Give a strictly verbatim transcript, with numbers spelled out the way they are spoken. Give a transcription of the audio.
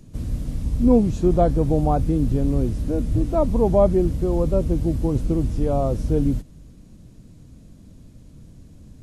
Nu știu dacă vom atinge noi stătul, dar probabil că odată cu construcția sălii